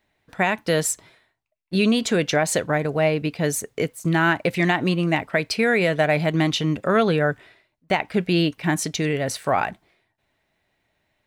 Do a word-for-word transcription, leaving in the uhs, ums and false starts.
practice, you need to address it right away, because it's not, if you're not meeting that criteria that I had mentioned earlier, that could be constituted as fraud.